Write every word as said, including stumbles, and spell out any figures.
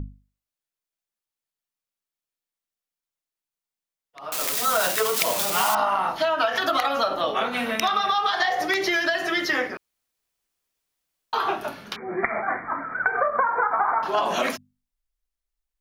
태어날 때부터 아 태어날 때도 말하면서 왔다고. 마마 마마 나이스 투 미츠 나이스 투 미츠. 와